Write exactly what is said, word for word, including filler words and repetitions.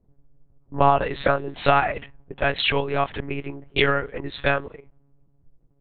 Marley's found inside, but dies shortly after meeting the hero and his family.